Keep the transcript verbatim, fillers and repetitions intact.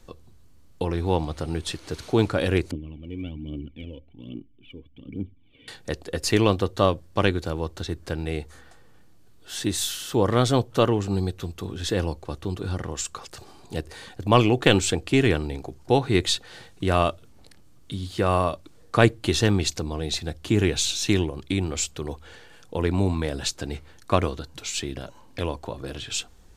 oli huomata nyt sitten, että kuinka eri tavalla mä nimenomaan elokuvaan suhtaudun. Et, et silloin tota, parikymmentä vuotta sitten, niin siis suoraan sanottuna Ruusunimi tuntui, siis elokuva tuntui ihan roskalta. Et, et mä olin lukenut sen kirjan niin kuin pohjiksi ja, ja kaikki se, mistä mä olin siinä kirjassa silloin innostunut, oli mun mielestäni kadotettu siinä elokuvaversiossa.